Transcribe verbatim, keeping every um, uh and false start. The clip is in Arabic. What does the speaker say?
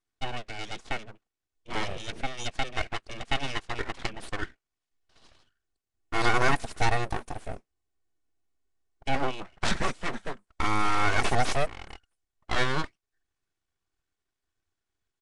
للفيلم لفيلم لفيلم لفيلم أفلام مصرية. أنا عارف اختيارين أكتر فيلم. إيه هم؟ آه، عسل أسود. أيوه.